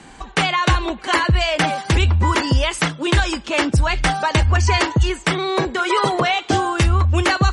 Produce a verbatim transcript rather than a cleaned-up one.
Big booty, yes, we know you can't work, but the question is, mm, do you work?